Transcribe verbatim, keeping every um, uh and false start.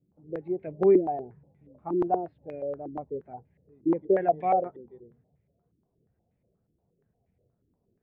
बच्चे था वो ही आया हम लास्ट डब्बा पे था ये पहला बार